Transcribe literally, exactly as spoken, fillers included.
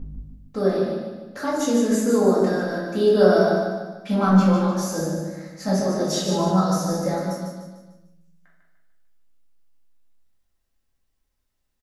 对，他其实是我的第一个乒乓球老师，算是我的启蒙老师这样子。